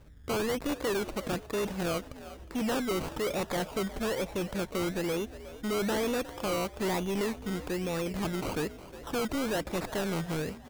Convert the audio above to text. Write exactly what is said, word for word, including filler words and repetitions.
তেনেকৈ কৰি থকাতকৈ ধৰক কিবা বস্তু এটা শুদ্ধ অশুদ্ধ কৰিবলৈ মোবাইলত কৰক লাগিলেও, কিন্তু মই ভাবিছোঁ সেইটো যথেষ্ট নহয়।